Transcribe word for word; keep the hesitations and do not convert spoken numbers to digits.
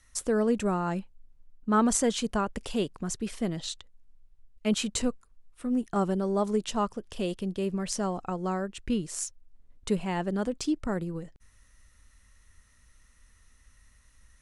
It's thoroughly dry. Mama said she thought the cake must be finished, and she took from the oven a lovely chocolate cake and gave Marcella a large piece to have another tea party with.